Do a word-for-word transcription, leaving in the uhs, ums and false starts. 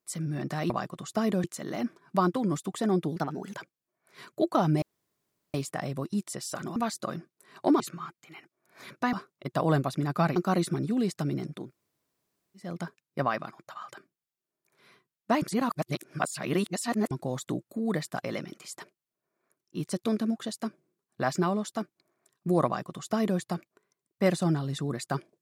Se myöntää vaikutustaidoista itselleen, vaan tunnustuksen on tultava muilta. Kukaan meistä ei voi itse sanoa vastoin. Omasmaattinen. Päivä, että olenpas minä kar- karisman julistaminen tuntiselta ja vaivaannuttavalta. Väitsirakkaat koostuu kuudesta elementistä. Itsetuntemuksesta, läsnäolosta, vuorovaikutustaidoista, persoonallisuudesta